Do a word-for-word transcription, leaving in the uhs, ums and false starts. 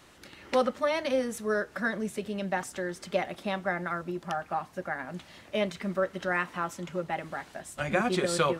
Well, the plan is we're currently seeking investors to get a campground and R V park off the ground and to convert the Giraffe House into a bed and breakfast. I got you. So